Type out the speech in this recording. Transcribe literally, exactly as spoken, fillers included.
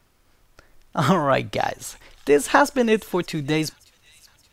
Alright guys, this has been it for today's